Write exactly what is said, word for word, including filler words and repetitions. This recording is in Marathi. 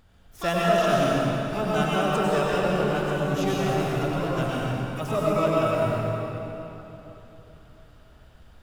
सॅन्टाशाही हा नाताळचा व्यापार करण्याचा निषेध आहे असा विवाद आहे.